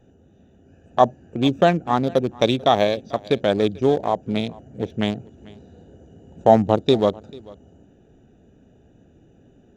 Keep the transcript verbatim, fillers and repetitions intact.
अब रिफंड आने का जो तरीका है, सबसे पहले जो आपने उसमें फॉर्म भरते वक़्त